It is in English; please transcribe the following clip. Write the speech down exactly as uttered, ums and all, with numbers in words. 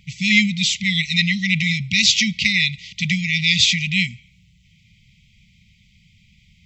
to fill you with the Spirit, and then you're going to do the best you can to do what I've asked you to do.